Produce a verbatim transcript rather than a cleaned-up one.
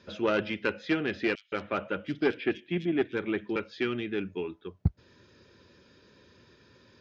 La sua agitazione si era fatta più percettibile per le colorazioni del volto.